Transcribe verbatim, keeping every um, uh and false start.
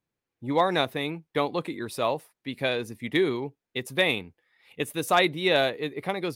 You are nothing. Don't look at yourself, because if you do, it's vain. It's this idea, it, it kind of goes